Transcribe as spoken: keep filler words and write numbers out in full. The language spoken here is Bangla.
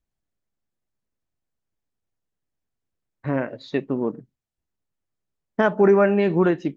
হ্যাঁ, সে তো বলি। হ্যাঁ, পরিবার নিয়ে ঘুরেছি।